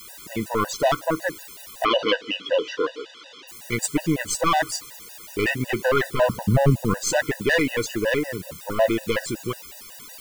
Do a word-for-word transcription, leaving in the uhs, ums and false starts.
Aim for a star target. And speaking of stocks, the N B A Players Club was known for a second day yesterday, and the United Nexus went